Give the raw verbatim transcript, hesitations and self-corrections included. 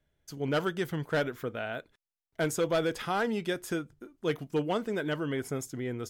So we'll never give him credit for that. And so by the time you get to, like, the one thing that never made sense to me in this